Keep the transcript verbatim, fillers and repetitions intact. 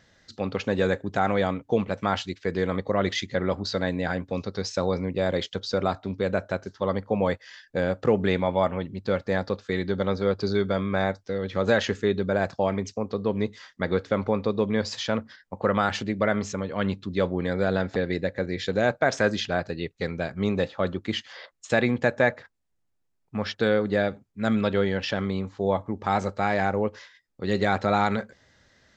pontos negyedek után olyan komplet második fél idő jön, amikor alig sikerül a huszonegy néhány pontot összehozni, ugye erre is többször láttunk példát, tehát itt valami komoly uh, probléma van, hogy mi történhet ott fél időben az öltözőben, mert uh, hogyha az első fél időben lehet harminc pontot dobni, meg ötven pontot dobni összesen, akkor a másodikban nem hiszem, hogy annyit tud javulni az ellenfél védekezése, de persze ez is lehet egyébként, de mindegy, hagyjuk is. Szerintetek most uh, ugye nem nagyon jön semmi info a klub házatájáról, hogy egyáltalán